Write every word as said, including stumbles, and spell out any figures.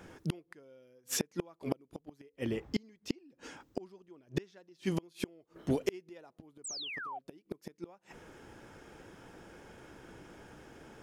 Donc euh, cette loi qu'on va nous proposer, elle est inutile. Aujourd'hui, on a déjà des subventions pour aider à la pose de panneaux photovoltaïques. Donc cette loi...